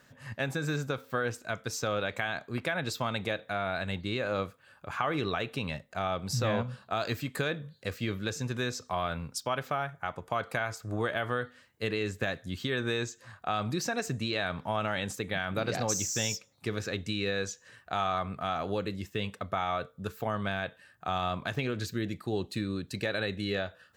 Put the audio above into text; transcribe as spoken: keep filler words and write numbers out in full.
And since this is the first episode, I kind of we kind of just want to get uh, an idea of, of how are you liking it. Um, so yeah. uh, if you could, if you've listened to this on Spotify, Apple Podcasts, wherever it is that you hear this, um, do send us a D M on our Instagram. Let yes. us know what you think. Give us ideas. Um, uh, what did you think about the format? Um, I think it'll just be really cool to to get an idea